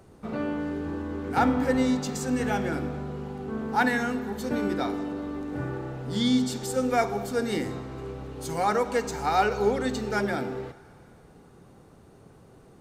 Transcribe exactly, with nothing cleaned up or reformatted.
남편이 직선이라면 아내는 곡선입니다. 이 직선과 곡선이 조화롭게 잘 어우러진다면